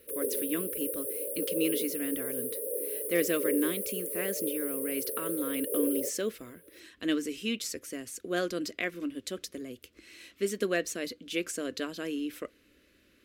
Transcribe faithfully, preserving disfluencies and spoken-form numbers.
supports for young people in communities around Ireland. There is over nineteen thousand euro raised online only so far, and it was a huge success. Well done to everyone who took to the lake. Visit the website jigsaw dot I E for